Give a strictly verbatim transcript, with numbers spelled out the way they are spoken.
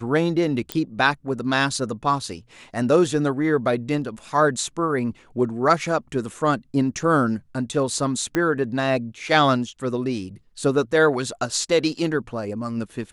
reined in to keep back with the mass of the posse, and those in the rear, by dint of hard spurring, would rush up to the front in turn until some spirited nag challenged for the lead, so that there was a steady interplay among the fifty.